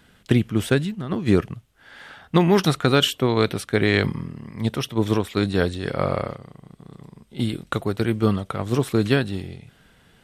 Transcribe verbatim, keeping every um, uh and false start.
три плюс один, оно верно. Но можно сказать, что это скорее не то чтобы взрослые дяди, а и какой-то ребенок, а взрослые дяди